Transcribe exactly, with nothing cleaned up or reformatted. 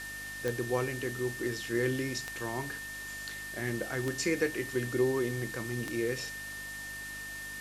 that the Volunteer Group is really strong, and I would say that it will grow in the coming years.